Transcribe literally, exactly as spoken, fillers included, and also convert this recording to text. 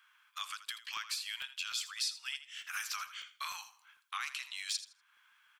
of a duplex unit just recently, and I thought, oh, I can use